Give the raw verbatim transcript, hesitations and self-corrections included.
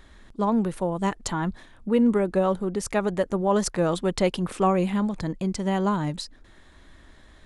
Long before that time, Winborough girlhood discovered that the Wallace girls were taking Florrie Hamilton into their lives.